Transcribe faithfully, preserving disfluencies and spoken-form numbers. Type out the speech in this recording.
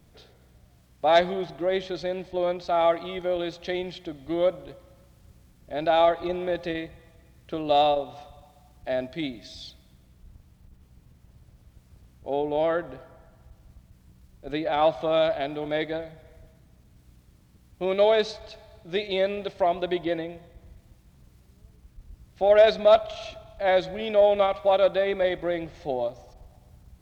by whose gracious influence our evil is changed to good, and our enmity to love and peace. O Lord, the Alpha and Omega, who knowest the end from the beginning, forasmuch as we know not what a day may bring forth,